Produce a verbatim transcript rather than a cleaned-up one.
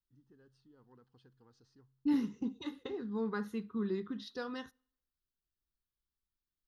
méditer là-dessus avant la prochaine conversation. Bon, bah c'est cool. Écoute, je te remercie.